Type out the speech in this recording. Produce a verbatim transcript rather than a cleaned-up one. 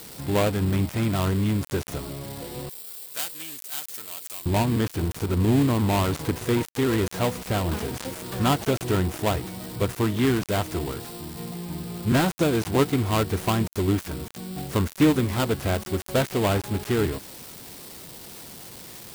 blood and maintain our immune system. That means astronauts on long missions to the moon or Mars could face serious health challenges, not just during flight, but for years afterward. NASA is working hard to find solutions, from shielding habitats with specialized materials